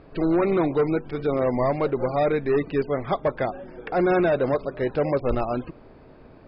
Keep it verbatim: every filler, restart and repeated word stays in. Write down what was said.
Tun wannan gwamnati ta Janar Muhammadu Buhari da yake son haɓaka ƙanana da matsakaitan masana'antu